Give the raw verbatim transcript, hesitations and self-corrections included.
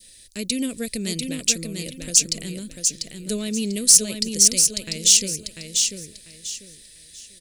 I do not recommend matrimony at present to Emma, though I mean no slight to the state, I assure you.